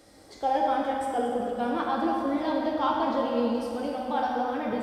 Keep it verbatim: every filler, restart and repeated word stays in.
Colour contrast colour கொடுத்துருக்காங்க. அதில் ஃபுல்லாக வந்து காப்பர் ஜரியை யூஸ் பண்ணி ரொம்ப அழகான